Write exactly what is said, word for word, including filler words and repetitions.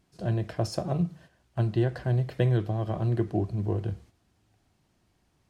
Eine Kasse an, an der keine Quengelware angeboten wurde.